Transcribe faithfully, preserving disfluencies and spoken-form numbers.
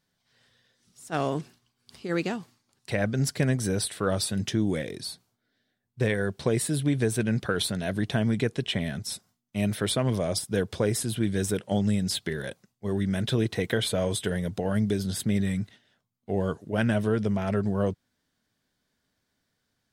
So here we go. Cabins can exist for us in two ways. They're places we visit in person every time we get the chance, and for some of us, they're places we visit only in spirit, where we mentally take ourselves during a boring business meeting or whenever the modern world